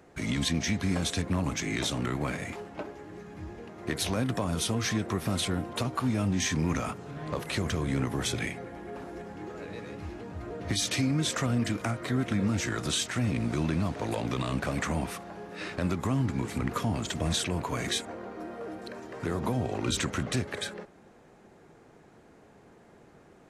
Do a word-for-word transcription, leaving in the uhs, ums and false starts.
using G P S technology is underway. It's led by Associate Professor Takuya Nishimura of Kyoto University. His team is trying to accurately measure the strain building up along the Nankai Trough and the ground movement caused by slowquakes. Their goal is to predict